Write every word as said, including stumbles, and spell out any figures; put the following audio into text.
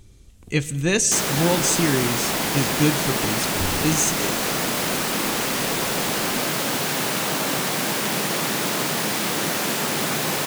If this World Series is good for baseball, is